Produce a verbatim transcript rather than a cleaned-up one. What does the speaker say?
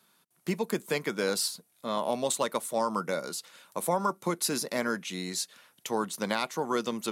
People could think of this uh, almost like a farmer does. A farmer puts his energies towards the natural rhythms of